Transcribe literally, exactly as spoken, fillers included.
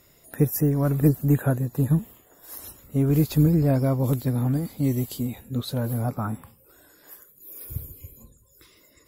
फिर से एक बार वृक्ष दिखा देती हूँ। ये वृक्ष मिल जाएगा बहुत जगह में। ये देखिए दूसरा जगह लाए,